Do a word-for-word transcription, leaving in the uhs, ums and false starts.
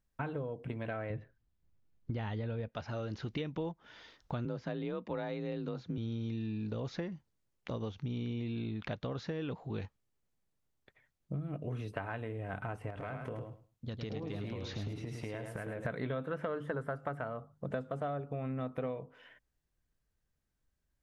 Halo, primera vez. Ya, ya lo había pasado en su tiempo. Cuando salió por ahí del dos mil doce o dos mil catorce lo jugué. Mm, uy, dale, a- hace rato. Ya tiene Uy, tiempo, sí, sí. sí, sí, sí, hasta el azar. ¿Y los otros Saúl se los has pasado? ¿O te has pasado algún otro?